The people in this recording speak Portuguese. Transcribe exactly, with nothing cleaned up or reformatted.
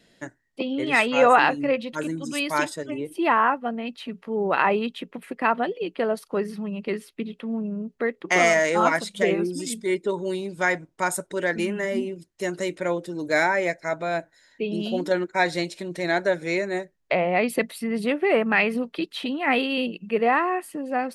Sim, Eles aí eu fazem, acredito que fazem tudo isso despacho ali. influenciava, né? Tipo, aí, tipo, ficava ali aquelas coisas ruins, aquele espírito ruim perturbando. É, eu Nossa, acho que aí Deus os me livre. espíritos ruins vai, passa por ali, né, Sim, e tenta ir para outro lugar e acaba sim. encontrando com a gente que não tem nada a ver, né? É, aí você precisa de ver, mas o que tinha aí, graças a